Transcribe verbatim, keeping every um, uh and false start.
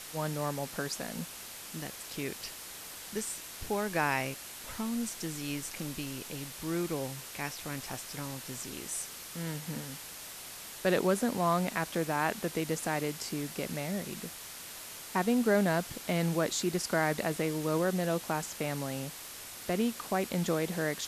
one normal person. That's cute. This poor guy, Crohn's disease can be a brutal gastrointestinal disease. Mm-hmm. But it wasn't long after that that they decided to get married. Having grown up in what she described as a lower middle class family, Betty quite enjoyed her